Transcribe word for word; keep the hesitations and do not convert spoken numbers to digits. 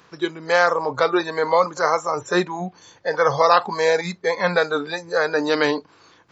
joni maire mo gallude ñeme mawde mi taw Hassan Seydou e nder hoorako maire yiɓɓe endande na ñeme